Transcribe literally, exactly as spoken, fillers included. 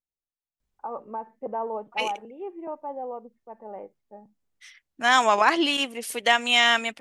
Ao- Mas pedalou ao ar livre ou pedalou a bicicleta elétrica? Não, ao ar livre. Fui dar minha, minha